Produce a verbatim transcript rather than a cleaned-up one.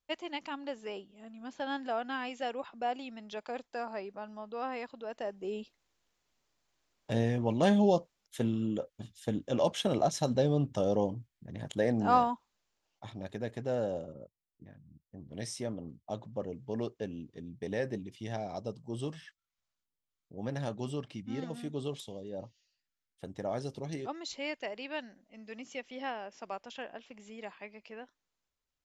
كانت هناك عاملة ازاي؟ يعني مثلا لو انا عايزة اروح بالي من جاكرتا هيبقى الموضوع هياخد وقت قد ايه؟ أه والله هو في ال في ال- الاوبشن الاسهل دايما طيران. يعني هتلاقي ان اه. احنا كده كده، يعني اندونيسيا من اكبر البلو ال- البلاد اللي فيها عدد جزر، ومنها جزر كبيرة وفي امم. جزر صغيرة. فانت لو عايزة تروحي، اه، مش هي تقريبا اندونيسيا فيها سبعتاشر الف جزيرة حاجة كده؟